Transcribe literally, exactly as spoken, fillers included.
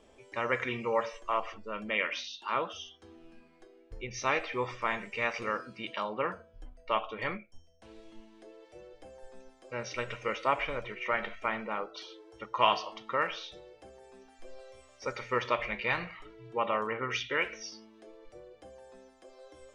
directly north of the mayor's house. Inside you'll find Ghazler the Elder. Talk to him. Then select the first option, that you're trying to find out the cause of the curse. Select the first option again. What are river spirits?